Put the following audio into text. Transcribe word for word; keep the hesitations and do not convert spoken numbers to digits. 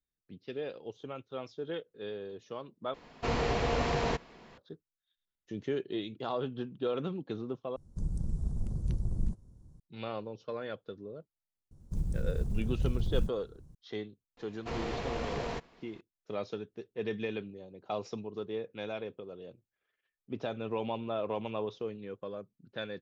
Bir kere Osimhen transferi e, şu an ben çünkü e, abi dün gördün mü kızını falan anons falan yaptırdılar. E, duygu sömürüsü yapıyor şeyin çocuğun duygusunu oynuyorlar ki transfer ede- edebilelim diye yani kalsın burada diye neler yapıyorlar yani. Bir tane romanla roman havası oynuyor falan. Bir tane